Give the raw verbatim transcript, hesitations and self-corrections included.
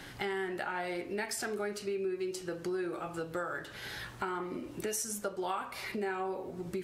And I next I'm going to be moving to the blue of the bird. Um, this is the block. Now,